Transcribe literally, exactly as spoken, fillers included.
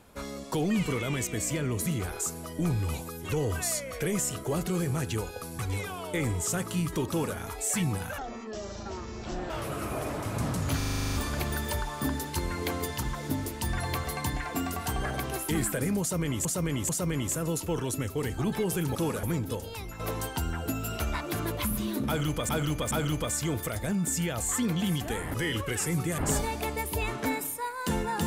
Con un programa especial los días uno, dos, tres y cuatro de mayo en Saki Totora, Sina. Estaremos ameniz ameniz amenizados por los mejores grupos del momento. Agrupas, agrupas, agrupación Fragancia Sin Límite del presente año.